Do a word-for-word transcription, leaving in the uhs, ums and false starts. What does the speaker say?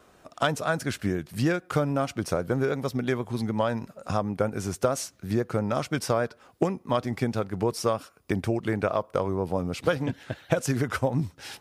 eins eins gespielt. Wir können Nachspielzeit. Wenn wir irgendwas mit Leverkusen gemein haben, dann ist es das. Wir können Nachspielzeit. Und Martin Kind hat Geburtstag. Den Tod lehnt er ab. Darüber wollen wir sprechen. Herzlich willkommen